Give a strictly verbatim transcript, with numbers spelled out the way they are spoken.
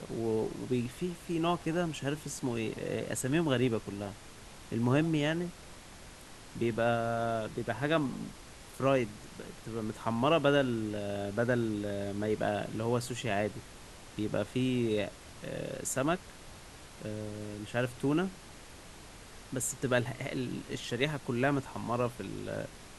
وفي في في نوع كده مش عارف اسمه ايه، آه، اساميهم غريبة كلها. المهم يعني بيبقى بيبقى حاجة م- فرايد، بتبقى متحمرة بدل بدل ما يبقى اللي هو سوشي عادي. بيبقى فيه آه، سمك، آه، مش عارف تونة، بس بتبقى الح- ال- الشريحة كلها متحمرة في ال